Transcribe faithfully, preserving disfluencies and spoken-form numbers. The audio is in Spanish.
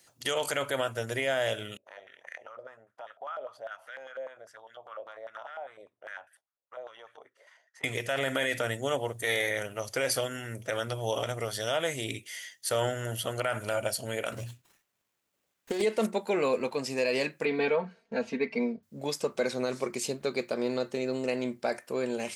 Yo creo que mantendría el, el- el orden tal cual, o sea, Federer, de segundo colocaría a Nadal y eh, luego yo voy. Sin quitarle mérito a ninguno porque los tres son tremendos jugadores profesionales y son, son grandes, la verdad, son muy grandes. Sí, yo tampoco lo, lo consideraría el primero, así de que en gusto personal, porque siento que también no ha tenido un gran impacto en la